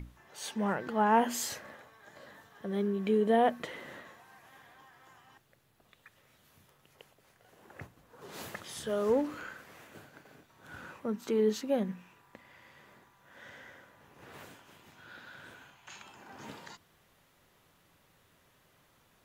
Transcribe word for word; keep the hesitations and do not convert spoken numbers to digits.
smart glass, and then you do that. So let's do this again.